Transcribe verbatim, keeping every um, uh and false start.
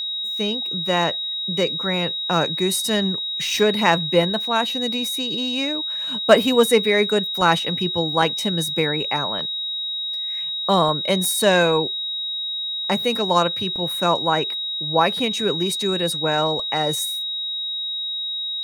think that that Grant uh, Gustin should have been the Flash in the D C E U, but he was a very good Flash and people liked him as Barry Allen. Um, and so I think a lot of people felt like, why can't you at least do it as well as